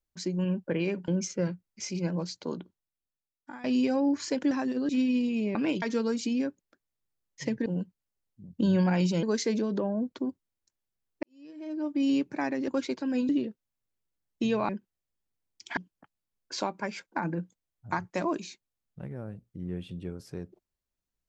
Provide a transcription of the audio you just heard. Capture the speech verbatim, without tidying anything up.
conseguir um emprego, esses negócios todos. Aí eu sempre radiologia, amei. Radiologia, sempre um pouquinho mais gente. Eu gostei de odonto. E resolvi ir pra área de... Eu gostei também de dia. E eu sou apaixonada. Ah. Até hoje. Legal. E hoje em dia você